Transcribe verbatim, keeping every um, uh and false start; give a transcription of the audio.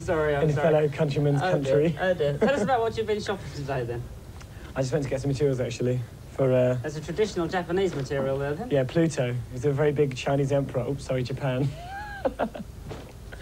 Sorry, I'm in sorry. fellow countryman's oh country. Dear. Oh dear. Tell us about what you've been shopping today, then. I just went to get some materials, actually, for... Uh, There's a traditional Japanese material there, then? Yeah, Pluto. He's a very big Chinese emperor. Oops, sorry, Japan.